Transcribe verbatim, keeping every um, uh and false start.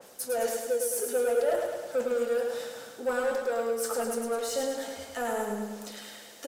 Was this Vereda, Vereda Wild Rose Cleansing Lotion. Um,